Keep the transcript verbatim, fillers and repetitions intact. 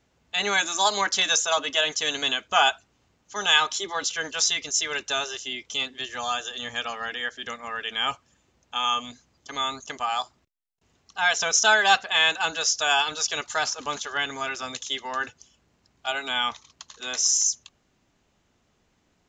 Anyway, there's a lot more to this that I'll be getting to in a minute, but for now, keyboard string, just so you can see what it does if you can't visualize it in your head already, or if you don't already know. Um, come on, compile. Alright, so it started up, and I'm just, uh, I'm just gonna press a bunch of random letters on the keyboard. I don't know, this...